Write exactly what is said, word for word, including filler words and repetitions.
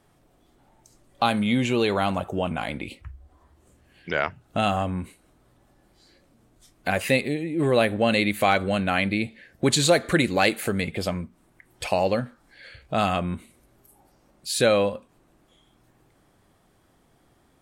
I'm usually around like one ninety. Yeah. Um, I think we were like one eighty-five, one ninety, which is like pretty light for me because I'm taller. Um, so